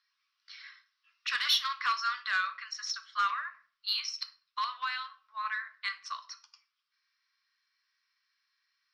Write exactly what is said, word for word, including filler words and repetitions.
Traditional calzone dough consists of flour, yeast, olive oil, water, and salt.